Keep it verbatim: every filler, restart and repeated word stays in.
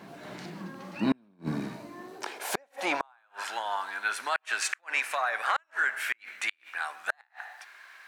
Hmm. fifty miles long and as much as twenty-five hundred feet deep. Now that